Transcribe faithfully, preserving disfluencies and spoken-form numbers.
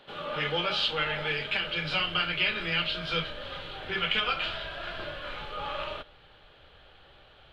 Ray Wallace wearing the captain's armband again in the absence of Lee McCulloch.